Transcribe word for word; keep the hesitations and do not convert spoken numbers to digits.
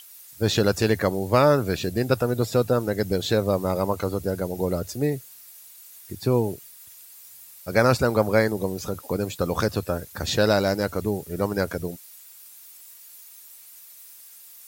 ושל אצילי כמובן, ושדינדה תמיד עושה אותם, נגד באר שבע, מהרמה כזאת היה גם הגול העצמי. קיצור, הגנה שלהם גם ראינו, גם במשחק הקודם שאתה לוחץ אותה, קשה לה להניע כדור, היא לא מניע כדור.